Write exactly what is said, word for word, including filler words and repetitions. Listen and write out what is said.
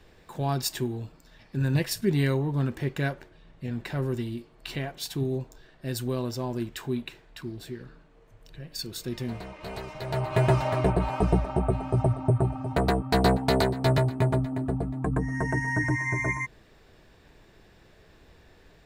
quads tool. In the next video, we're going to pick up and cover the caps tool as well as all the tweak tools here. Okay, so stay tuned.